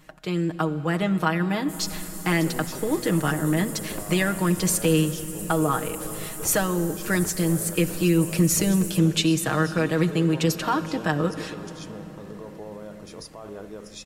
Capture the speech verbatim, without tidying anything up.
In a wet environment and a cold environment, they are going to stay alive. So, for instance, if you consume kimchi, sauerkraut, everything we just talked about,